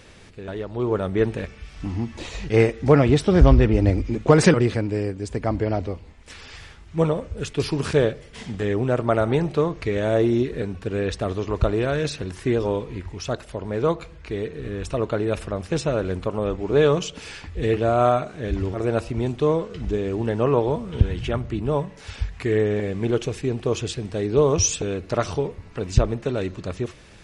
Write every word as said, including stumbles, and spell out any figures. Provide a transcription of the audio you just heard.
que haya muy buen ambiente. Uh-huh. Eh, bueno, ¿y esto de dónde viene? ¿Cuál es el origen de, de este campeonato? Bueno, esto surge de un hermanamiento que hay entre estas dos localidades, El Ciego y Cusac-Formedoc, que esta localidad francesa del entorno de Burdeos era el lugar de nacimiento de un enólogo, Jean Pinot, que en mil ochocientos sesenta y dos eh, trajo precisamente la Diputación